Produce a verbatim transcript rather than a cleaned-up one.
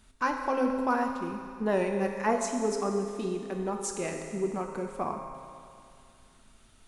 I followed quietly, knowing that as he was on the feed and not scared, he would not go far.